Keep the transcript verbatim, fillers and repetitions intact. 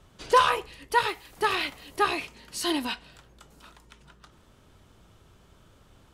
Die! Die! Die! Die! Son of a...